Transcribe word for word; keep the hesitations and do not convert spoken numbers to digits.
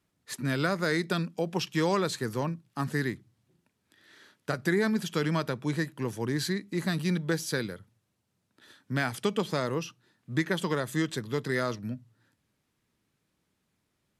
Στην Ελλάδα ήταν, όπως και όλα σχεδόν, ανθυρή. Τα τρία μυθιστορήματα που είχα κυκλοφορήσει είχαν γίνει best seller. Με αυτό το θάρρος μπήκα στο γραφείο της εκδότριάς μου